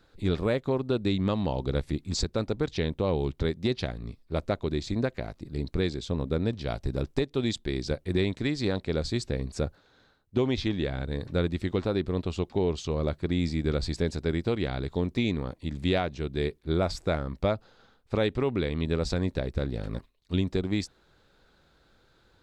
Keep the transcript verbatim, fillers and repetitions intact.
il record dei mammografi, il settanta per cento ha oltre dieci anni. L'attacco dei sindacati, le imprese sono danneggiate dal tetto di spesa ed è in crisi anche l'assistenza domiciliare. Dalle difficoltà dei pronto soccorso alla crisi dell'assistenza territoriale continua il viaggio della Stampa fra i problemi della sanità italiana. L'intervista